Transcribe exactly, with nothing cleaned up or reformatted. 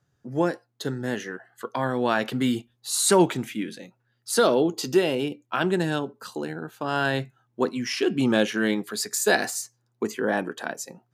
what to measure for R O I can be so confusing. So today, I'm going to help clarify what you should be measuring for success with your advertising.